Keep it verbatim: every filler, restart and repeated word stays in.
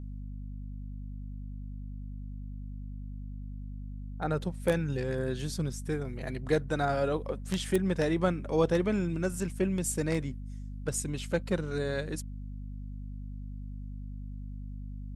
انا توب فان لجيسون ستيثم، يعني بجد انا لو مفيش فيلم تقريبا، هو تقريبا اللي منزل فيلم السنه دي بس مش فاكر آه، اسمه.